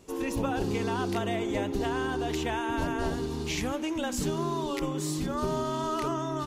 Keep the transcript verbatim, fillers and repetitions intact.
Trist perquè la parella t'ha deixat, jo tinc la solució.